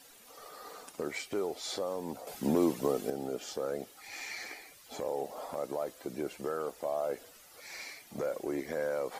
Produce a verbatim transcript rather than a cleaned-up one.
there's still some movement in this thing. So I'd like to just verify that we have